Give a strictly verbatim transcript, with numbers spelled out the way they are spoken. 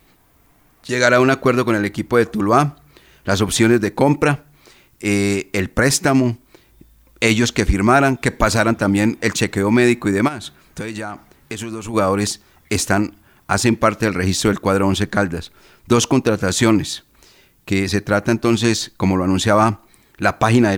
llegar a un acuerdo con el equipo de Tuluá, las opciones de compra, eh, el préstamo, ellos que firmaran, que pasaran también el chequeo médico y demás. Entonces ya esos dos jugadores están, hacen parte del registro del cuadro Once Caldas. Dos contrataciones, que se trata entonces, como lo anunciaba la página